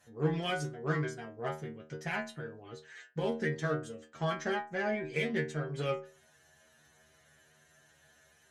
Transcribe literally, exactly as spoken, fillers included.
the room was, and the room is now roughly what the taxpayer was, both in terms of contract value and in terms of